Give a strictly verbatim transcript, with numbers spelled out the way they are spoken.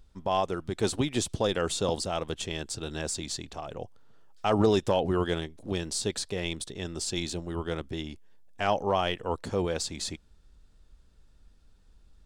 bothered because we just played ourselves out of a chance at an S E C title. I really thought we were going to win six games to end the season. We were going to be outright or co-S E C.